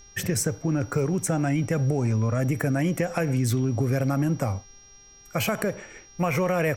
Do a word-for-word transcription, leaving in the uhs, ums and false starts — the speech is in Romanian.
să pună căruța înaintea boilor, adică înaintea avizului guvernamental. Așa că majorarea